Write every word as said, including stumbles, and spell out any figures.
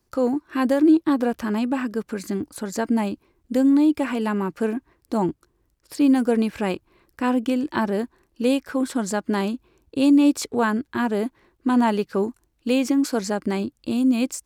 खौ हादोरनि आद्रा थानाय बाहागोफोरजों सरजाबनाय दोंनै गाहाय लामाफोर दं, श्रीनगरनिफ्राय कारगिल आरो लेहखौ सरजाबनाय एन एइच उवान आरो मानालीखौ लेहजों सरजाबनाय एन एइच